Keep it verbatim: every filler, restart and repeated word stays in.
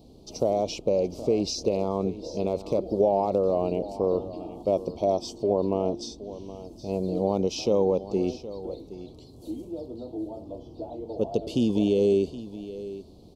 trash bag face down, and I've kept water on it for about the past four months. And I wanted to show what the what the P V A